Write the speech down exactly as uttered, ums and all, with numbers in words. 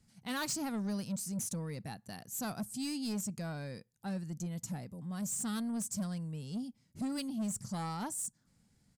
And I actually have a really interesting story about that. So a few years ago over the dinner table, my son was telling me who in his class